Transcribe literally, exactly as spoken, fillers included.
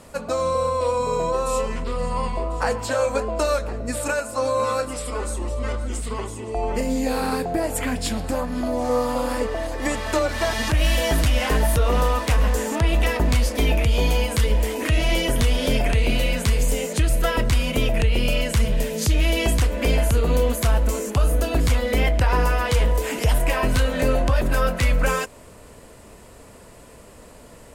А чё в итоге не сразу? Не сразу, не сразу. И я опять хочу домой. Ведь только брызги от сока. Мы как мешки гризли. Грызли и грызли. Все чувства перегрызли. Чисто безумство тут в воздухе летает. Я скажу любовь, но ты прав.